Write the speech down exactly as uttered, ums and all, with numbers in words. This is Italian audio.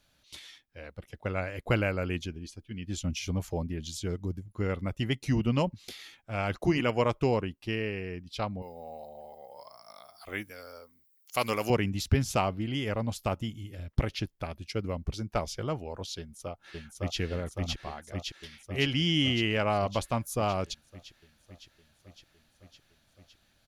Eh, perché quella è, quella è la legge degli Stati Uniti, se non ci sono fondi le agenzie governative chiudono. Eh, alcuni lavoratori che diciamo re, eh, fanno lavori indispensabili erano stati eh, precettati, cioè dovevano presentarsi al lavoro senza, senza ricevere alcuna paga, e lì era abbastanza